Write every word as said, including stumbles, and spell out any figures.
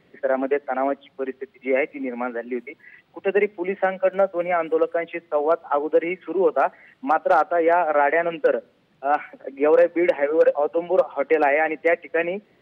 परिसरामध्ये तणावाची परिस्थिती जी आहे ती निर्माण झाली होती। कुठेतरी पोलिसांकडनं दोन्ही आंदोलकांशी संवाद अगोदरही सुरू होता, मात्र आता या राड्यानंतर गेवराई बीड हायवेवर औदुंबर हॉटेल आहे आणि त्या ठिकाणी